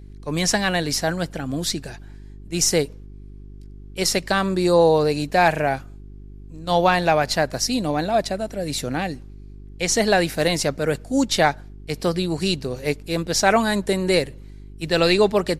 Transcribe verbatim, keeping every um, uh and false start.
comienzan a analizar nuestra música. Dice, ese cambio de guitarra no va en la bachata. Sí, no va en la bachata tradicional. Esa es la diferencia, pero escucha estos dibujitos. Empezaron a entender, y te lo digo porque